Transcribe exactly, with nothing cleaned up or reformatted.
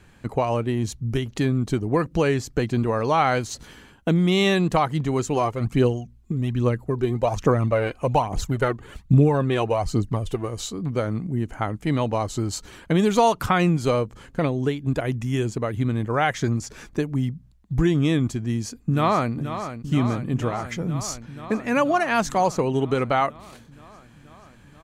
qualities baked into the workplace, baked into our lives, a man talking to us will often feel maybe like we're being bossed around by a boss. We've had more male bosses, most of us, than we've had female bosses. I mean, there's all kinds of kind of latent ideas about human interactions that we bring into these non, non human non, interactions. Non, non, and, and I want to ask also a little bit about